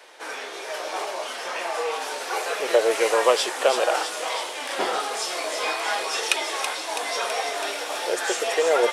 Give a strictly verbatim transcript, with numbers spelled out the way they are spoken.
Ilagay ko basic camera. Este pequeño